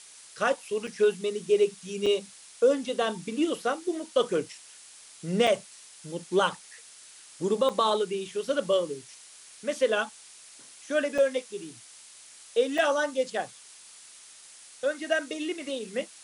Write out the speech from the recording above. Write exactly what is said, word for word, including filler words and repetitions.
kaç soru çözmeni gerektiğini önceden biliyorsan bu mutlak ölçüt. Net, mutlak. Gruba bağlı değişiyorsa da bağlı ölçüt. Mesela şöyle bir örnek vereyim. elli alan geçer. Önceden belli mi değil mi?